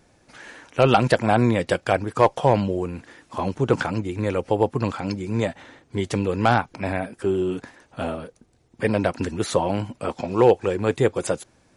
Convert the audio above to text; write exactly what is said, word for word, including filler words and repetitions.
แล้วหลังจากนั้นเนี่ยจากการวิเคราะห์ข้อมูลของผู้ต้องขังหญิงเนี่ยเราพบว่าผู้ต้องขังหญิงเนี่ยมีจำนวนมากนะฮะคือเอ่อเป็นอันดับหนึ่งหรือสองเอ่อของโลกเลยเมื่อเทียบกับสัด